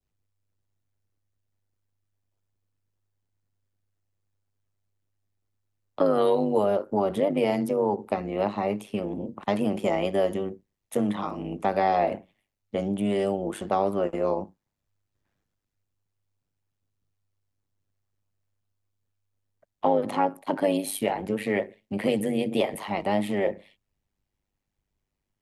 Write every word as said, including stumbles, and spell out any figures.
呃，我我这边就感觉还挺还挺便宜的，就正常大概人均五十刀左右。哦，它它可以选，就是你可以自己点菜，但是